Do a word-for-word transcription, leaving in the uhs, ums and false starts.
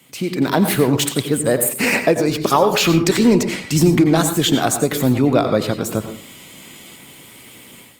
in Anführungsstriche setzt. Also ich brauche schon dringend diesen gymnastischen Aspekt von Yoga, aber ich habe es da